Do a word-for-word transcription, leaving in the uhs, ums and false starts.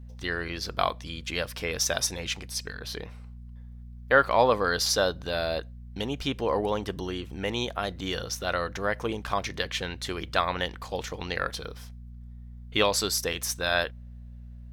theories about the J F K assassination conspiracy. Eric Oliver has said that many people are willing to believe many ideas that are directly in contradiction to a dominant cultural narrative. He also states that